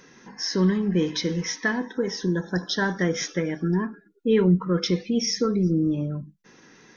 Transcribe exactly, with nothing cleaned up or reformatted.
Sono invece le statue sulla facciata esterna e un crocefisso ligneo.